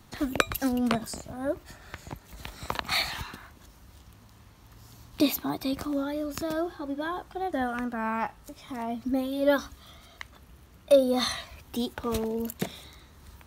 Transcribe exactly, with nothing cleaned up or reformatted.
all this up. This might take a while, so I'll be back when I do. I'm back. Okay, made a, a deep hole